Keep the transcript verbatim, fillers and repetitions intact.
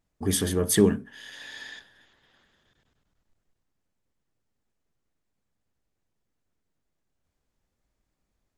questa situazione.